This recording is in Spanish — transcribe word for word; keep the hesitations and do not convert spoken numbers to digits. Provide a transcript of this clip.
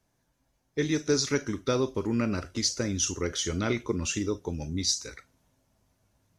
Elliot es reclutado por un anarquista insurreccional conocido como míster